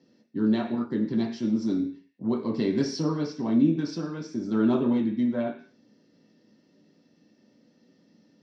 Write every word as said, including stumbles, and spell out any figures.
your network and connections and what, okay, this service, do I need this service? Is there another way to do that?